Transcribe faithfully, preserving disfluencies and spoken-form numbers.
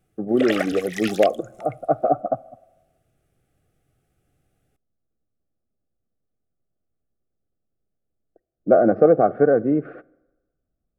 يحبون اللي ما يحبوش بعض. لا انا ثابت على الفرقه دي